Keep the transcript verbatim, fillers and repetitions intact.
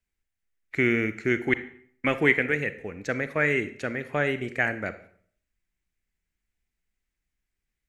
คือคือคุยมาคุยกันด้วยเหตุผลจะไม่ค่อยจะไม่ค่อยมีการแบบ